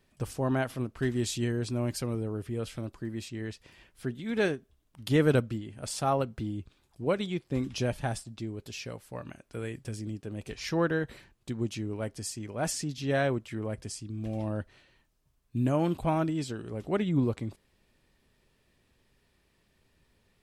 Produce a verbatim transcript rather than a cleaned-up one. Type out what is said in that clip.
the format from the previous years, knowing some of the reveals from the previous years, for you to give it a B, a solid B, what do you think Jeff has to do with the show format? Do they, does he need to make it shorter? Do, would you like to see less C G I? Would you like to see more known quantities? Or like, what are you looking for?